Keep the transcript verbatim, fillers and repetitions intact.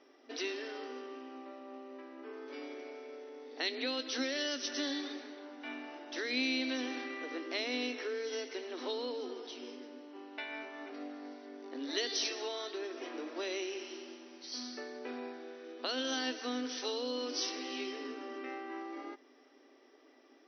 do, and you're drifting, dreaming of an anchor that can hold you and let you wander in the waves. A life unfolds for you.